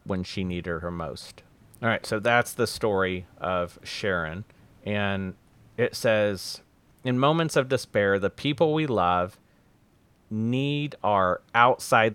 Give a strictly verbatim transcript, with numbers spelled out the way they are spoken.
when she needed her most. All right, so that's the story of Sharon. And it says, in moments of despair, the people we love need our outside